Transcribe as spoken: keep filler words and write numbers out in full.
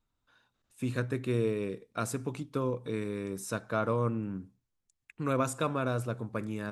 Fíjate que hace poquito eh, sacaron nuevas cámaras la compañía